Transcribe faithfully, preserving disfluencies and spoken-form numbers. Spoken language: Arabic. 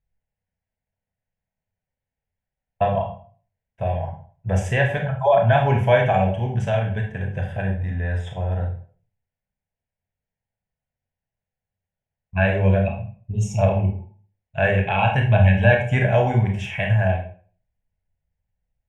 طبعا طبعا. بس هي فكرة إن هو نهوا الفايت على طول بسبب البت اللي اتدخلت دي اللي هي الصغيرة دي. ايوه جدع، لسه هقول. ايوه قعدت تمهد لها كتير قوي وتشحنها.